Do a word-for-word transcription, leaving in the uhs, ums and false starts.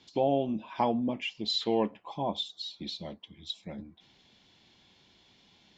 "Spawn, how much the sword costs," he said to his friend.